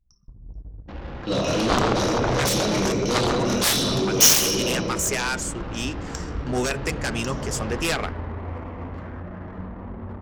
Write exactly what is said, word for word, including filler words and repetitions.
Pasear, subir, moverte en caminos que son de tierra.